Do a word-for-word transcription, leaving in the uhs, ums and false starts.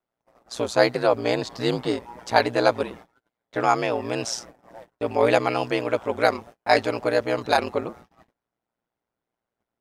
society main stream की छाड़देला परी तेणु आम वुमेन्स जो महिला मान गोटे प्रोग्राम आयोजन करने प्लान कलु